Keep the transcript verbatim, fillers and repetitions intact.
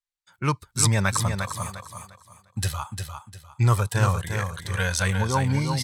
lub zmiana kwantowa. dwa. Nowe teorie, które zajmują miejsce